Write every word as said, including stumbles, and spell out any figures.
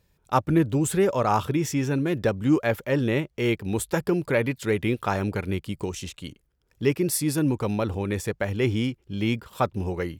اپنے دوسرے اور آخری سیزن میں ڈبلیو ایف ایل نے ایک مستحکم کریڈٹ ریٹنگ قائم کرنے کی کوشش کی، لیکن سیزن مکمل ہونے سے پہلے ہی لیگ ختم ہو گئی۔